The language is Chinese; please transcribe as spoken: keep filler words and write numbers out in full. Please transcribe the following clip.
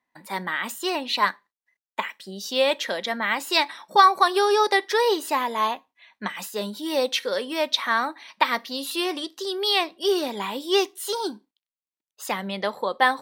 绑在麻线上。大皮靴扯着麻线晃晃悠悠地坠下来，麻线越扯越长，大皮靴离地面越来越近。下面的伙伴